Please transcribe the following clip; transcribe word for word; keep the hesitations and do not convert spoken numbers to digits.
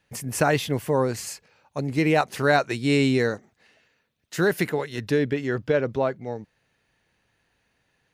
sensational for us on Giddy Up throughout the year. You're terrific at what you do, but you're a better bloke more